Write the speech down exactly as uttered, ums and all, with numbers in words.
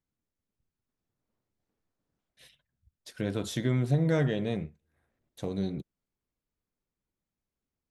그래서 지금 생각에는 저는